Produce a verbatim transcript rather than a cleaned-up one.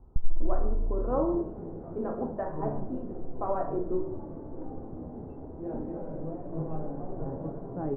waɗi ko raw ina udda hakkille fawa e dow